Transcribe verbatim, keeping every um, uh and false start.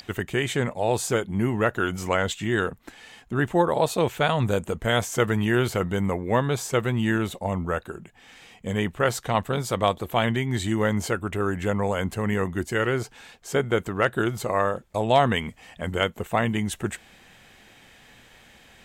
Certification all set new records last year. The report also found that the past seven years have been the warmest seven years on record. In a press conference about the findings, U N Secretary General Antonio Guterres said that the records are alarming and that the findings portray